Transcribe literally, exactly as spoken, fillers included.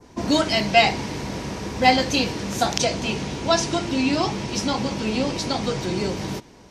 Good and bad, relative, subjective. What's good to you is not good to you, it's not good to you.